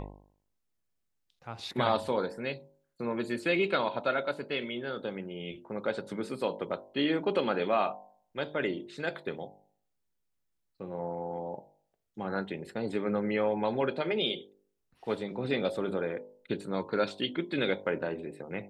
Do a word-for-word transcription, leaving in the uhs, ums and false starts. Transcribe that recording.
確かまあに。そうですね。その別に正義感を働かせてみんなのためにこの会社潰すぞとかっていうことまでは、まあやっぱりしなくても、その、まあなんていうんですかね、自分の身を守るために、個人個人がそれぞれ決断を下していくっていうのがやっぱり大事ですよね。